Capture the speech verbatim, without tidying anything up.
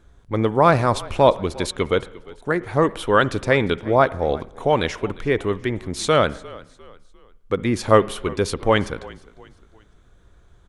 When the Rye House plot was discovered, great hopes were entertained at Whitehall that Cornish would appear to have been concerned, but these hopes were disappointed.